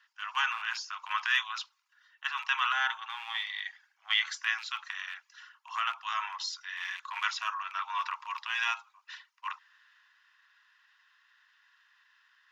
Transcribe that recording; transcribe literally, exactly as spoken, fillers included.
Pero bueno, esto, como te digo, es, es un tema largo, ¿no? Muy, muy extenso que ojalá podamos eh, conversarlo en alguna otra oportunidad.